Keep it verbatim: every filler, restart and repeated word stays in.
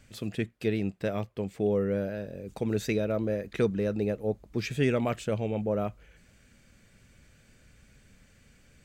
som tycker inte att de får eh, kommunicera med klubbledningen, och på tjugofyra matcher har man bara